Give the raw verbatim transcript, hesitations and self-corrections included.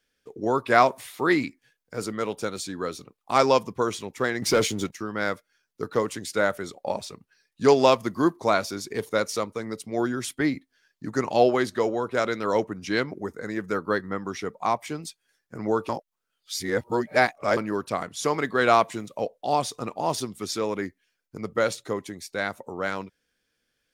work out free as a Middle Tennessee resident. I love the personal training sessions at TrueMav. Their coaching staff is awesome. You'll love the group classes if that's something that's more your speed. You can always go work out in their open gym with any of their great membership options and work on C F Pro on your time. So many great options. Oh, awesome, an awesome facility and the best coaching staff around.